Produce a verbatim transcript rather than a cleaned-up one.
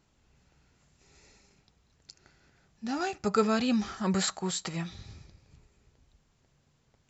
давай поговорим об искусстве